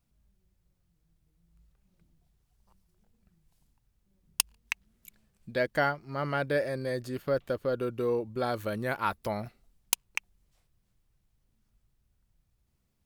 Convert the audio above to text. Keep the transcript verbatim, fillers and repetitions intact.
Ɖeka mama ɖe ene dzi ƒe teƒeɖoɖo blaeve nye atɔ̃.